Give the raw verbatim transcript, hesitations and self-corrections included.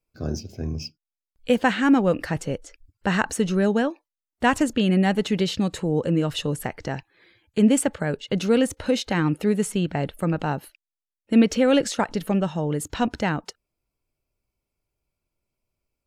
kinds of things. If a hammer won't cut it, perhaps a drill will? That has been another traditional tool in the offshore sector. In this approach, a drill is pushed down through the seabed from above. The material extracted from the hole is pumped out